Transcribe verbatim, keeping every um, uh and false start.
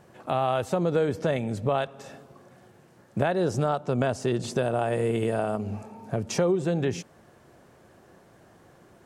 uh, some of those things, but that is not the message that I um, have chosen to share.